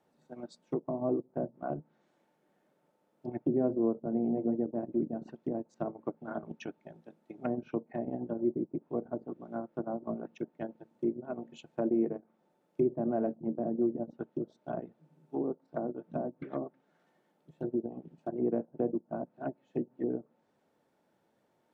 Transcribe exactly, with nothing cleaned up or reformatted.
Sokan hallották már. Ennek ugye az volt a lényeg, hogy a belgyógyászati ágyszámokat nálunk csökkentették. Nagyon sok helyen, de a vidéki kórházakban általában lecsökkentették nálunk, és a felére két emeletnyi belgyógyászati osztály volt, százöt ágyjal, és ez bizony felére redukálták, és egy